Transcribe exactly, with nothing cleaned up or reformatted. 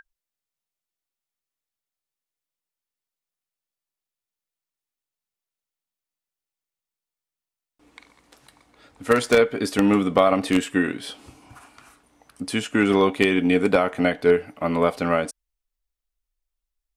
The first step is to remove the bottom two screws. The two screws are located near the dot connector on the left and right side.